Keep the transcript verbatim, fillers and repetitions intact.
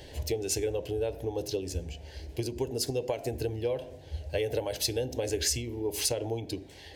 tivemos essa grande oportunidade que não materializamos. Depois o Porto na segunda parte entra melhor, aí entra mais pressionante, mais agressivo, a forçar muito